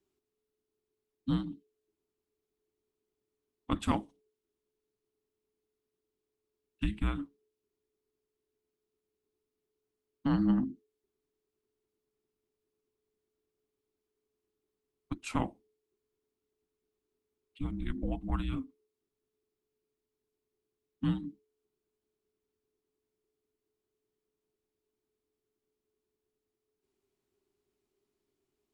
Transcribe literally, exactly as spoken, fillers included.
हम्म। अच्छा। ठीक है। हम्म हम्म। अच्छा। चलिए बहुत बढ़िया। हम्म।